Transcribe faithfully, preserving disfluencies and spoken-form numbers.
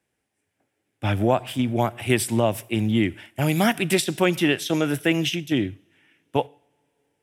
by what he wants, his love in you. Now, he might be disappointed at some of the things you do, but